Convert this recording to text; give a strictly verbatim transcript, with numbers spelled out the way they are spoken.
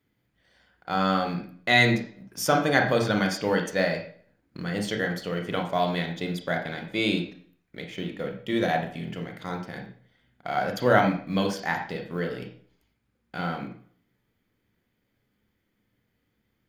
Um, and something I posted on my story today, my Instagram story, if you don't follow me on James Bracken I V, make sure you go do that if you enjoy my content. Uh, that's where I'm most active, really. Um,